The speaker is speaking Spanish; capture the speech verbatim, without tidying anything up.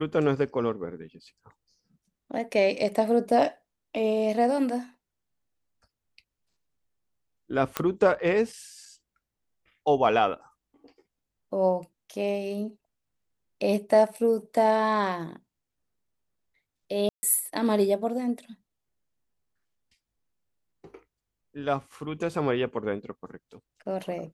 Fruta no es de color verde, Jessica. Ok, esta fruta es redonda. La fruta es ovalada. Ok. Esta fruta es amarilla por dentro. La fruta es amarilla por dentro, correcto. Correcto.